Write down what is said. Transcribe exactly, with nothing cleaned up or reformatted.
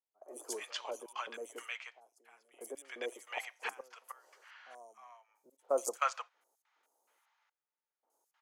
into a but if you make it past the birth, um, because the